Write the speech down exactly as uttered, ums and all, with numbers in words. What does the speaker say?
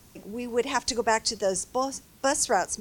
we would have to go back to those bus, bus routes